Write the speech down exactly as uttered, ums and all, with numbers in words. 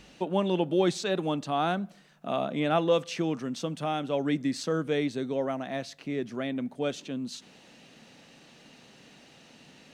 But one little boy said one time, uh, and I love children. Sometimes I'll read these surveys. They go around and ask kids random questions.